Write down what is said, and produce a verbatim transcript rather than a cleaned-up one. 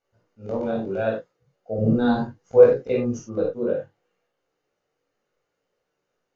no glandular, con una fuerte musculatura.